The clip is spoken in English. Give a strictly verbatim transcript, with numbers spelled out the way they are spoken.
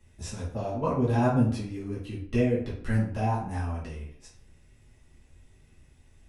So I thought, what would happen to you if you dared to print that nowadays?